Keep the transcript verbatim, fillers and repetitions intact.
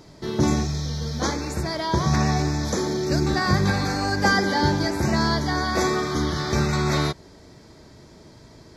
Domani sarai lontano dalla mia strada.